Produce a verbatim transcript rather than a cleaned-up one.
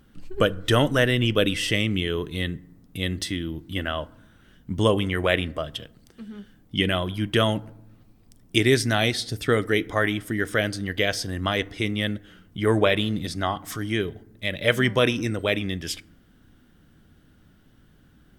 But don't let anybody shame you in into, you know, blowing your wedding budget. Mm-hmm. You know, you don't, it is nice to throw a great party for your friends and your guests. And in my opinion, your wedding is not for you. And everybody in the wedding industry